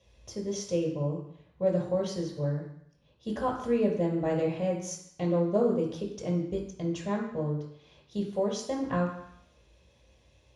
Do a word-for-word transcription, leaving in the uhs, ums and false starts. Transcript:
to the stable where the horses were. He caught three of them by their heads, and although they kicked and bit and trampled, he forced them out